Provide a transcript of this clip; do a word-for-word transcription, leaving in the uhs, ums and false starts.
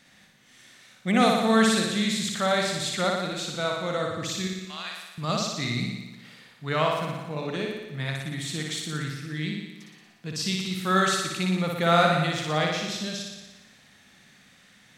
We know, of course, that Jesus Christ instructed us about what our pursuit in life must be. We often quote it, Matthew six thirty-three, but seek ye first the kingdom of God and his righteousness,